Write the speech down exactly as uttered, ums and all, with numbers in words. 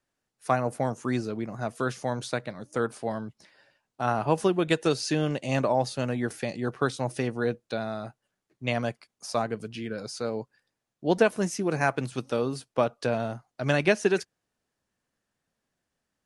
final form Frieza. We don't have first form, second, or third form. Uh, hopefully we'll get those soon. And also I know your fa- your personal favorite uh, Namek Saga Vegeta. So we'll definitely see what happens with those. But uh, I mean, I guess it is